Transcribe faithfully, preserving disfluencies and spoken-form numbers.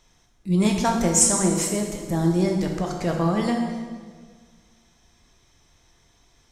Une implantation est faite dans l'île de Porquerolles.